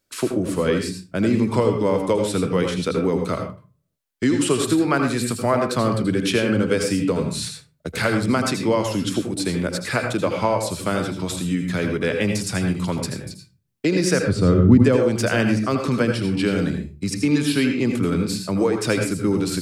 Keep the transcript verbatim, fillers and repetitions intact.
football phrase, and even choreograph goal celebrations at the World Cup. He also still manages to find the time to be the chairman of S E Dons, a charismatic grassroots football team that's captured the hearts of fans across the U K with their entertaining content. In this episode, we delve into Andy's unconventional journey, his industry influence, and what it takes to build a